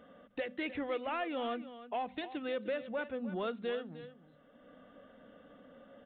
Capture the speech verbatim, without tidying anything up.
that they could rely on offensively. Their best weapon was their